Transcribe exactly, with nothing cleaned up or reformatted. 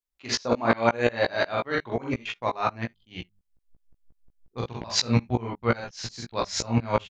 questão maior é é a vergonha de falar, né, que eu tô passando por por essa situação, né, eu acho